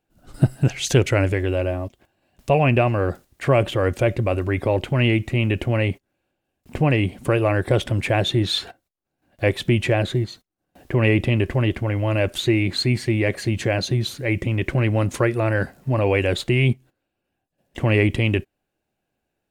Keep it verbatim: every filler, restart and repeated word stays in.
They're still trying to figure that out. Following Daimler trucks are affected by the recall, twenty eighteen to twenty twenty Freightliner custom chassis, X B chassis, twenty eighteen to twenty twenty-one F C C C X C chassis, eighteen to twenty-one Freightliner one oh eight S D, twenty eighteen to